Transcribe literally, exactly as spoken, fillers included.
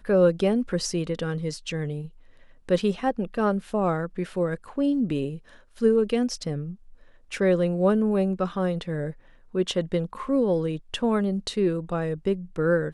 Echo again proceeded on his journey, but he hadn't gone far before a queen bee flew against him, trailing one wing behind her, which had been cruelly torn in two by a big bird